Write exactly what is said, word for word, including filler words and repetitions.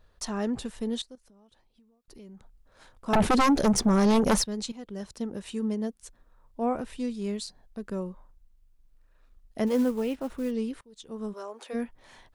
time to finish the thought, he walked in, confident and smiling as when she had left him a few minutes or a few years ago. And in the wave of relief which overwhelmed her